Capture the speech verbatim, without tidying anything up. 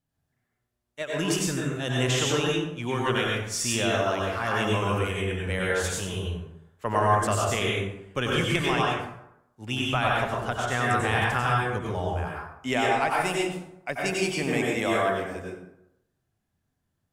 at least in, initially, you were going to see a like highly motivated, embarrassed team from Arkansas State. But if you can like lead by a couple touchdowns at halftime, you'll blow them out. Yeah, I think I think you can make the argument that